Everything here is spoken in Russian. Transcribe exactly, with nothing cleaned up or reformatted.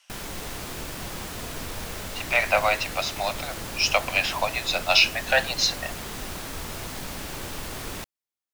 Теперь давайте посмотрим, что происходит за нашими границами.